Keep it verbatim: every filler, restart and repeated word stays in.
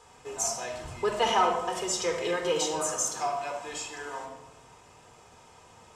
with the help of his drip irrigation system.